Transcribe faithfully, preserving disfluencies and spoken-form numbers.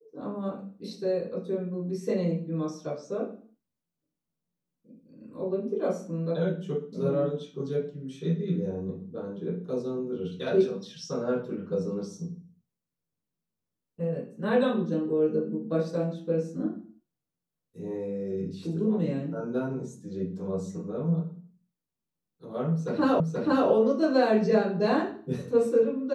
Ama işte atıyorum bu bir senelik bir masrafsa olabilir aslında. Evet, çok zararlı Imm, çıkılacak gibi bir şey değil yani. Bence kazandırır. Ya, pek çalışırsan her türlü kazanırsın. Evet. Nereden bulacağım bu arada bu başlangıç parasını? Eee, işte, Buldun mu yani? senden isteyecektim aslında ama var mı sende? Ha ha, onu da vereceğim ben. Tasarımı